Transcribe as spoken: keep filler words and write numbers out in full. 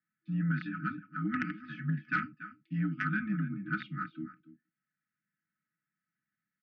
Imaziɣen awin ɣef tejmilt-a i yuɣalen i nwen asmatu.